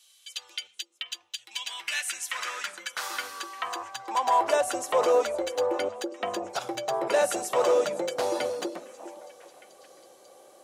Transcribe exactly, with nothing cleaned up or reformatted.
Mama, blessings follow you. Blessings follow you.